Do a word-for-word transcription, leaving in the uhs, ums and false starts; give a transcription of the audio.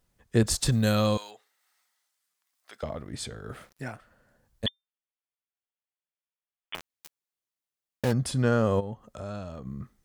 It's to know the God we serve. Yeah. And, and to know um,